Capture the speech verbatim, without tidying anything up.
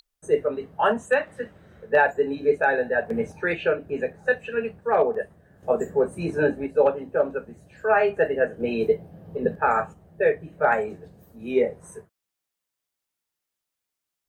Say from the onset that the Nevis Island administration is exceptionally proud of the Four Seasons resort in terms of the strides that it has made in the past thirty-five years.